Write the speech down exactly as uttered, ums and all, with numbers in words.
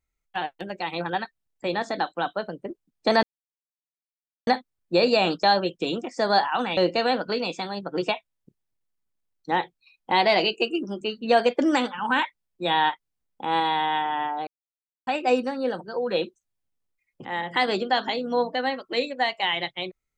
rồi chúng ta cài hai hành lên đó, thì nó sẽ độc lập với phần cứng. Cho nên đó, dễ dàng cho việc chuyển các server ảo này từ cái máy vật lý này sang máy vật lý khác. Đó. À, đây là cái, cái, cái, cái do cái tính năng ảo hóa, và à, thấy đây nó như là một cái ưu điểm. À, thay vì chúng ta phải mua một cái máy vật lý chúng ta cài đặt hệ